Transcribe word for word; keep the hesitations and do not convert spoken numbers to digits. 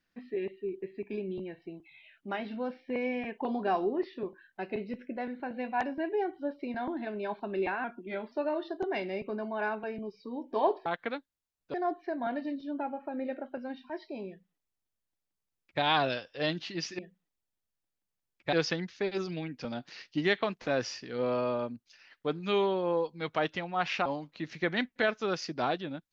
esse, esse, esse climinha, assim. Mas você, como gaúcho, acredito que deve fazer vários eventos, assim, não? Reunião familiar, porque eu sou gaúcha também, né? E quando eu morava aí no sul, todo Acra. final de semana a gente juntava a família pra fazer um churrasquinho. Cara, antes cara, eu sempre fiz muito, né? O que que acontece? Eu, ah, quando meu pai tem uma chácara que fica bem perto da cidade, né?